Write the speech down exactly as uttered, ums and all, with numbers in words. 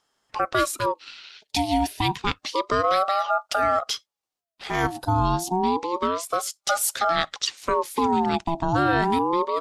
So, do you think that people maybe who don't have goals, maybe there's this disconnect from feeling like they belong, and maybe